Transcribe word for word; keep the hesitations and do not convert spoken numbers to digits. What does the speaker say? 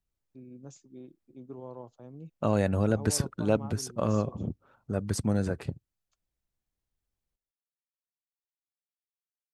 الناس اللي بيجروا وراه، فاهمني؟ اه يعني هو فهو لبس ربطها معاه لبس بالسحر. اه لبس منى زكي.